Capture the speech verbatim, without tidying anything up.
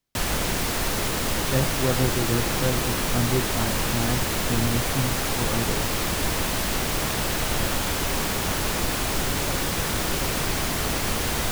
Check whether the website is funded by grants, donations, or others.